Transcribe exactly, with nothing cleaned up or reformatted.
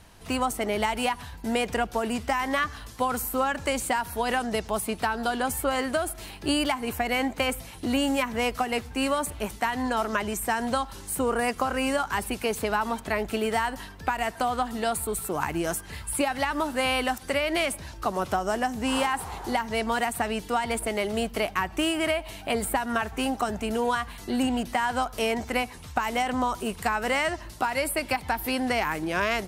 en el área metropolitana. Por suerte ya fueron depositando los sueldos y las diferentes líneas de colectivos están normalizando su recorrido, así que llevamos tranquilidad para todos los usuarios. Si hablamos de los trenes, como todos los días, las demoras habituales en el Mitre a Tigre, el San Martín continúa limitado entre Palermo y Cabred, parece que hasta fin de año, ¿eh?